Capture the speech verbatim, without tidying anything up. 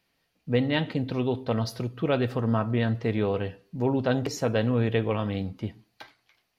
Venne anche introdotta una struttura deformabile anteriore, voluta anch'essa dai nuovi regolamenti.